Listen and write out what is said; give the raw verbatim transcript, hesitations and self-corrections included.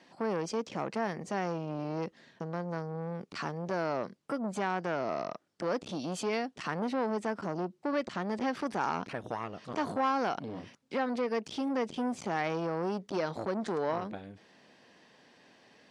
会有一些挑战，在于怎么能弹得更加的得体一些。弹的时候我会再考虑会不会弹得太复杂，太花了，太花了，嗯、让这个听的听起来有一点浑浊。